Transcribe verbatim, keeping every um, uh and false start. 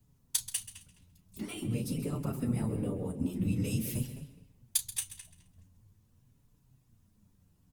ilé ìwé gíga Ọbáfẹ́mi Awólọ́wọ̀ nílùú Ilé-Ifẹ̀.